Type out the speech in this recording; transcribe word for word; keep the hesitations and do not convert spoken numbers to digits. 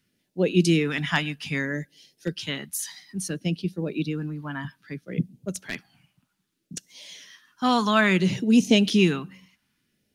what you do and how you care for kids. And so thank you for what you do, and we want to pray for you. Let's pray. Oh, Lord, we thank you